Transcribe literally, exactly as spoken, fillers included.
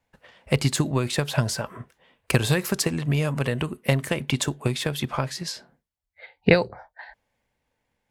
at de to workshops hang sammen. Kan du så ikke fortælle lidt mere om, hvordan du angreb de to workshops i praksis? Jo.